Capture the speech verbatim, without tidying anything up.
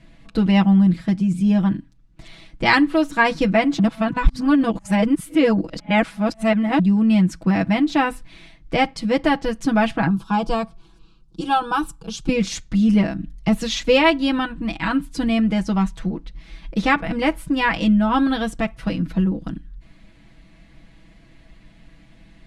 Kryptowährungen kritisieren. Der einflussreiche Venture-Firma Union Square Ventures, der twitterte zum Beispiel am Freitag: Elon Musk spielt Spiele. Es ist schwer, jemanden ernst zu nehmen, der sowas tut. Ich habe im letzten Jahr enormen Respekt vor ihm verloren.